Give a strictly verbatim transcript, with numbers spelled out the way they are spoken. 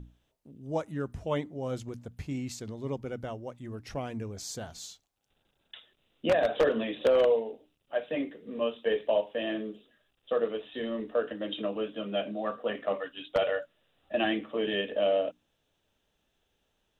what your point was with the piece and a little bit about what you were trying to assess. Yeah, certainly. So I think most baseball fans sort of assume per conventional wisdom that more plate coverage is better. And I included uh,